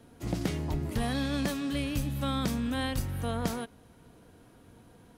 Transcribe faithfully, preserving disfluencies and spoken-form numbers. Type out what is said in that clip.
Om kvällen blir för mörk för